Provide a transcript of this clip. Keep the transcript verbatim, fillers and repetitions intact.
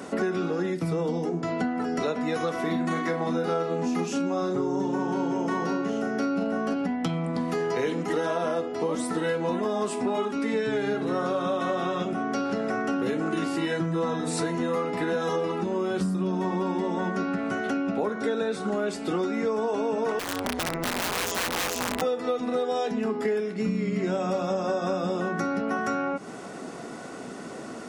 que él lo hizo, la tierra firme que modelaron sus manos. Entrad, postrémonos por tierra, bendiciendo al Señor Creador nuestro, porque Él es nuestro Dios, su pueblo el rebaño que Él guía.